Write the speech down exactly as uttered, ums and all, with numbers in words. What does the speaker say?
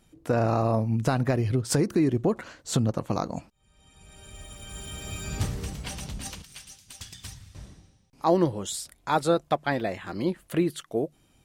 जानकारीहरू सहितको यो रिपोर्ट सुन्नतर्फ लागौँ। आउनुहोस् आज तपाईलाई हामी फ्रिज कोक,